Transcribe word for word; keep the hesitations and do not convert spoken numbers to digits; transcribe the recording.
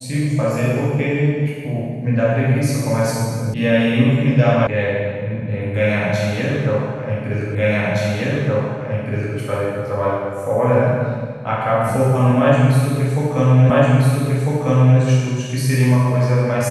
consigo fazer porque, tipo, me dá preguiça, eu começo e aí o que me dá mais é, é ganhar dinheiro, que é o a empresa ganhar dinheiro, que é o a empresa que eu te falei que eu trabalho fora, né, acabo focando mais nisso do que focando mais nisso do que focando nos estudos, que seria uma coisa mais